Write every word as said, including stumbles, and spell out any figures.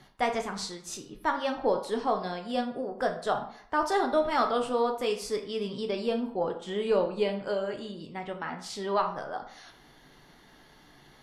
再加上时期，放烟火之后呢，烟雾更重，导致很多朋友都说这一次一零一的烟火只有烟而已，那就蛮失望的了。